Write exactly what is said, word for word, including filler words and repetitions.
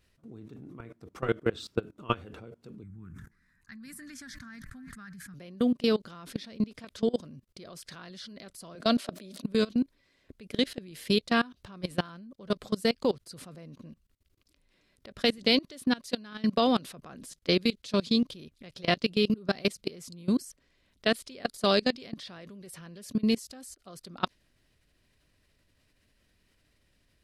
We didn't make the progress that I had hoped that we would. Ein wesentlicher Streitpunkt war die Verwendung geografischer Indikatoren, die australischen Erzeugern verbieten würden, Begriffe wie Feta, Parmesan oder Prosecco zu verwenden. Der Präsident des Nationalen Bauernverbands, David Chohinki, erklärte gegenüber S B S News, dass die Erzeuger die Entscheidung des Handelsministers aus dem Ab